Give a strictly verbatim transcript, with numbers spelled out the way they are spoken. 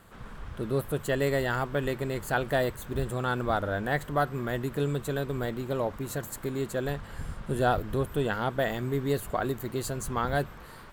तो दोस्तों चलेगा यहाँ पर, लेकिन एक साल का एक्सपीरियंस होना अनिवार्य है। नेक्स्ट बात मेडिकल में चलें तो मेडिकल ऑफिसर्स के लिए चलें तो दोस्तों यहाँ पर M B B S qualifications मांगा